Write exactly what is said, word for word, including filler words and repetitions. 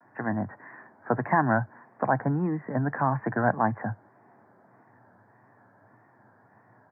in it for the camera that I can use in the car cigarette lighter.